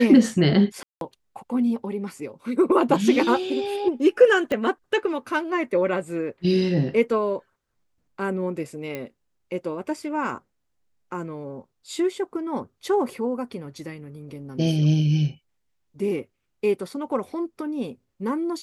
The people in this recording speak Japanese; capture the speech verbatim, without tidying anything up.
ですね。ここにおりますよ私が、えー、行くなんて全くも考えておらず、えー、えっとあのですねえっと私はあの就職の超氷河期の時代の人間なんですよ、えー、で、えっとその頃本当に何の